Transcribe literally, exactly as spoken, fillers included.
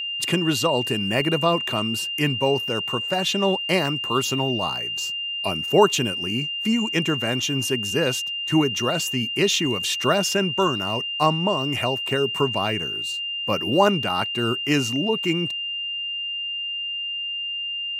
can result in negative outcomes in both their professional and personal lives. Unfortunately, few interventions exist to address the issue of stress and burnout among healthcare providers. But one doctor is looking